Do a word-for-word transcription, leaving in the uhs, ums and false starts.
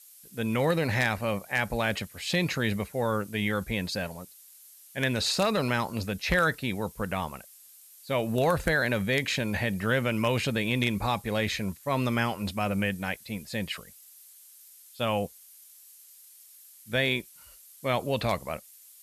the northern half of Appalachia for centuries before the European settlements. And in the southern mountains, the Cherokee were predominant. So warfare and eviction had driven most of the Indian population from the mountains by the mid-nineteenth century. So they, well, we'll talk about it.